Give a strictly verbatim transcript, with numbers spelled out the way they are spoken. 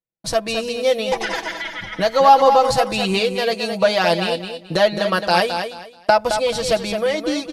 sabihin yan eh. Nagawa mo bang sabihin na naging bayani dahil namatay? Tapos ngayon sasabihin mo, eh di,